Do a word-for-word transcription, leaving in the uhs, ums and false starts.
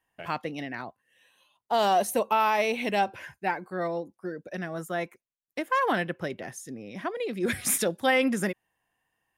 okay. popping in and out. Uh, so I hit up that girl group and I was like, if I wanted to play Destiny, how many of you are still playing? Does anyone